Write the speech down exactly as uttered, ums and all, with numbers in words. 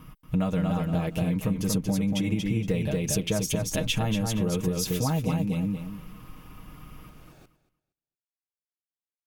Another knockback came from disappointing G D P data suggests that China's growth is flagging.